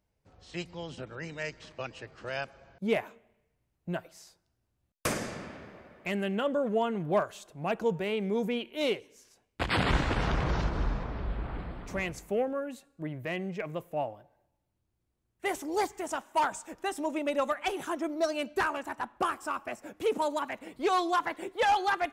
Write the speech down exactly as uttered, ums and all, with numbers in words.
Sequels and remakes, bunch of crap. Yeah, nice. And the number one worst Michael Bay movie is Transformers: Revenge of the Fallen. This list is a farce. This movie made over eight hundred million dollars at the box office. People love it. You'll love it. You'll love it.